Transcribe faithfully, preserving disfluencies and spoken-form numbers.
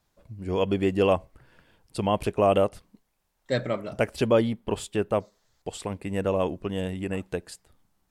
že, aby věděla, co má překládat. To je pravda. Tak třeba jí prostě ta poslankyně dala úplně jiný text.